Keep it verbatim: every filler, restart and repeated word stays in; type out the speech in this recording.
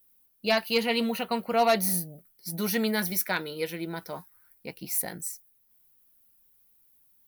jak jeżeli muszę konkurować z, z dużymi nazwiskami, jeżeli ma to jakiś sens.